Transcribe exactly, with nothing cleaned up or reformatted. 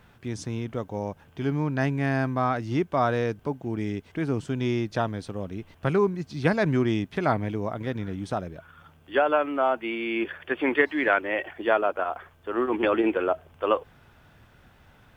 ပြင်ဆင်ရေးအတွက်ကောဒီလိုမျိုးနိုင်ငံမှာအရေးပါတဲ့ပုံကိုယ်တွေတွေ့ဆုံဆွေးနွေးကြမယ်ဆိုတော့လေဘယ်လိုရလဒ်မျိုးတွေဖြစ်လာမယ်လို့အငဲ့အနေနဲ့ယူဆလိုက်ဗျရလဒ်နာဒီတချင်းတဲ့တွေ့တာနဲ့ရလာတာကျွန်တော်တို့မျှော်လင့်တယ်လားတလို့